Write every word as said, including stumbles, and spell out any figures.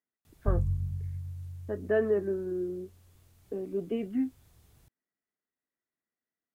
Enfin, ça te donne le, le début